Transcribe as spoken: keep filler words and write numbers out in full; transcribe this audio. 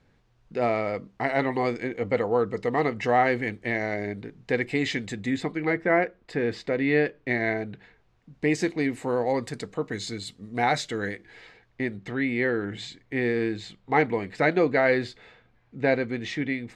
uh, I, I don't know a better word, but the amount of drive and, and dedication to do something like that, to study it, and basically for all intents and purposes master it in three years is mind blowing. Because I know guys that have been shooting